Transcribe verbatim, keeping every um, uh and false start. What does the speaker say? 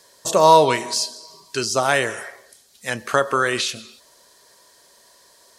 Almost always desire and preparation.